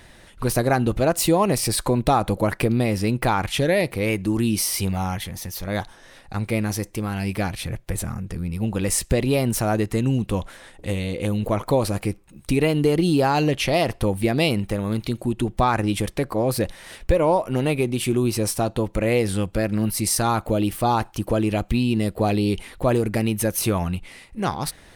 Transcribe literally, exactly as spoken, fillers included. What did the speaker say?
Questa grande operazione si è scontato qualche mese in carcere, che è durissima, cioè nel senso, raga, anche una settimana di carcere è pesante, quindi comunque l'esperienza da detenuto è, è un qualcosa che ti rende real, certo, ovviamente, nel momento in cui tu parli di certe cose, però non è che dici lui sia stato preso per non si sa quali fatti, quali rapine, quali, quali organizzazioni, no.